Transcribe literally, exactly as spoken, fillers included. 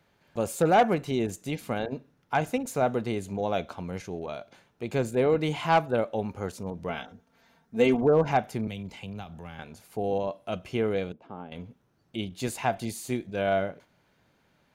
But celebrity is different. I think celebrity is more like commercial work because they already have their own personal brand. They will have to maintain that brand for a period of time. It just have to suit their